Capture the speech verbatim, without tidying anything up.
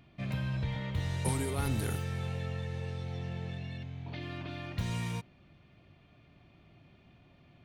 Oleander.